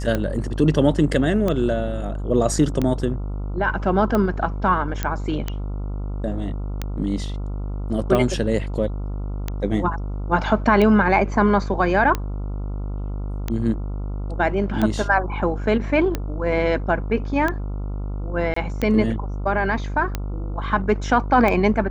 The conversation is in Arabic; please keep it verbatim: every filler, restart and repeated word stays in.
سهلة. انت بتقولي طماطم كمان ولا ولا عصير طماطم؟ لا، طماطم متقطعة مش عصير. تمام ماشي، نقطعهم كل شرايح كويس. تمام. وهتحط عليهم معلقة سمنة صغيرة، مهم. وبعدين تحط ماشي ملح وفلفل وباربيكيا وسنة تمام كزبرة ناشفة وحبة شطة، لأن انت